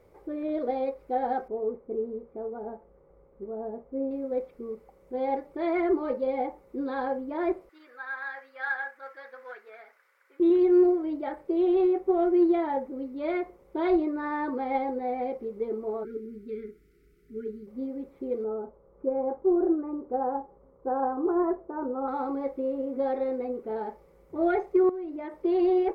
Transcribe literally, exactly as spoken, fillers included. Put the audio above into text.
Силечка повстрічала, Василечку, серце моє, на в'язці, на в'язок двоє. Він в'язки пов'язує, та й на мене підморгує. Ой, дівчино, чепурненька, сама станом ти гарненька, ось у в'язки